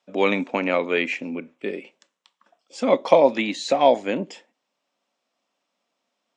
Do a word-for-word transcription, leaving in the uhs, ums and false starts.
boiling point elevation would be. So I'll call the solvent